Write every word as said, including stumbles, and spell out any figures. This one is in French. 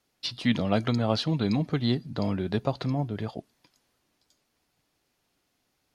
Il se situe dans l'agglomération de Montpellier, dans le département de l'Hérault.